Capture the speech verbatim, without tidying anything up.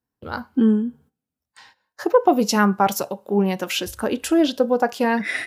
Mm. Chyba powiedziałam bardzo ogólnie to wszystko i czuję, że to było takie